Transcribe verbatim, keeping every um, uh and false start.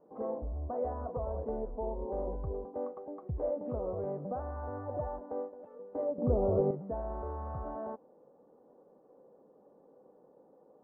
Fire body for take glory, Father, take glory, Son.